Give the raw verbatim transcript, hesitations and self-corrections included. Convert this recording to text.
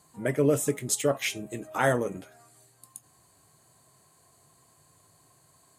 Megalithic construction in Ireland.